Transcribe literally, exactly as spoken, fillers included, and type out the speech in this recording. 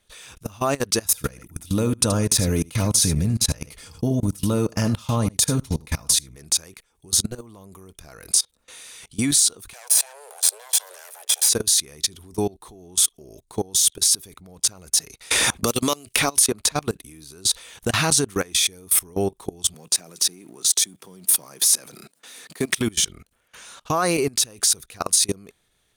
The higher death rate with low dietary calcium intake or with low and high total calcium intake was no longer apparent. Use of calcium was not on average associated with all-cause or cause-specific mortality, but among calcium tablet users, the hazard ratio for all-cause mortality was two point five seven. Conclusion: high intakes of calcium